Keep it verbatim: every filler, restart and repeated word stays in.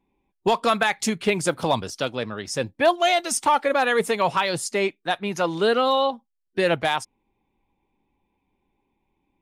Welcome back to Kings of Columbus. Doug Lesmerises and Bill Landis talking about everything Ohio State. That means a little bit of basketball.